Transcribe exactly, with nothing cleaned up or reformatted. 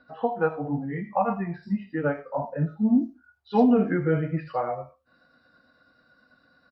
Drucktelefonie allerdings nicht direkt an Endkunden, sondern über Registrare.